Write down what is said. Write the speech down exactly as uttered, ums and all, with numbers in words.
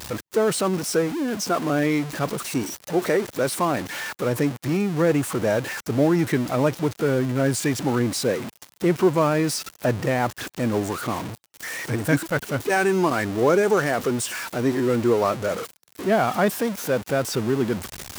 But there are some that say, eh, it's not my cup of tea. Okay, that's fine. But I think be ready for that. The more you can, I like what the United States Marines say, improvise, adapt, and overcome. And if you keep that in mind, whatever happens, I think you're going to do a lot better. Yeah, I think that that's a really good